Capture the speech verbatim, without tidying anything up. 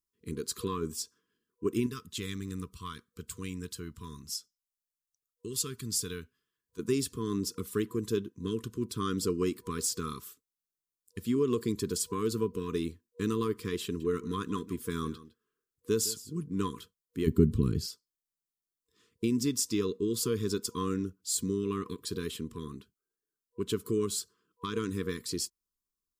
and its clothes would end up jamming in the pipe between the two ponds. Also consider that these ponds are frequented multiple times a week by staff. If you were looking to dispose of a body in a location where it might not be found, this would not be a good place. N Z Steel also has its own smaller oxidation pond, which of course I don't have access to.